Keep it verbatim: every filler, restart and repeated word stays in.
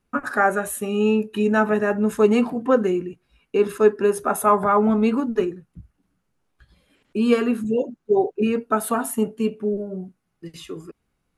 uma casa assim, que na verdade não foi nem culpa dele. Ele foi preso para salvar um amigo dele. E ele voltou e passou assim, tipo, deixa eu ver.